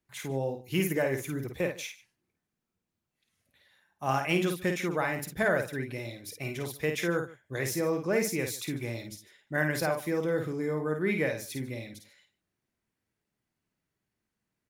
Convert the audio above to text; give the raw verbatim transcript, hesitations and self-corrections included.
actual, he's the guy who threw the pitch. Uh, Angels pitcher Ryan Tepera, three games. Angels pitcher Raciel Iglesias, two games. Mariners outfielder Julio Rodriguez, two games.